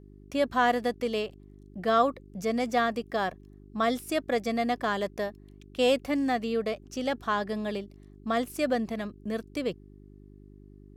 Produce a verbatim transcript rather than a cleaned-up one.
മധ്യഭാരതത്തിലെ Gaud ജനജാതിക്കാർ മത്സ്യപ്രജനനകാലത്ത് Kethan നദിയുടെ ചില ഭാഗങ്ങളിൽ മത്സ്യബന്ധനം നിർത്തിവയ്ക്കുന്നു.